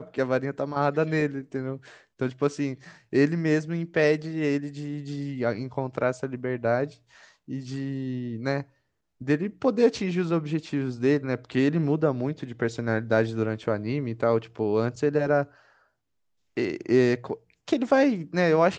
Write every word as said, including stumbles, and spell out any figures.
porque a varinha tá amarrada nele, entendeu? Então, tipo assim, ele mesmo impede ele de, de a- encontrar essa liberdade e de, né, dele poder atingir os objetivos dele, né? Porque ele muda muito de personalidade durante o anime e tal. Tipo, antes ele era. é, é, co- que ele vai, né? Eu acho